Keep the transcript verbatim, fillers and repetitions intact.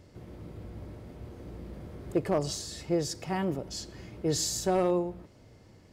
because his canvas is so